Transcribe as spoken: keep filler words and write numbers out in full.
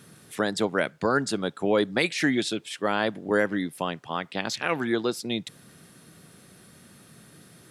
friends over at Burns and McCoy. Make sure you subscribe wherever you find podcasts, however you're listening to